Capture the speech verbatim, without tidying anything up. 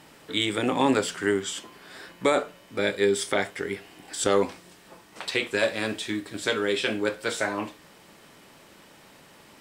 even on the screws, but that is factory, so take that into consideration with the sound.